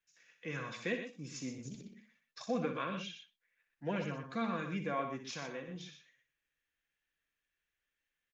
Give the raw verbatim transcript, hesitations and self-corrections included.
Et en fait, il s'est dit, trop dommage, moi j'ai encore envie d'avoir des challenges.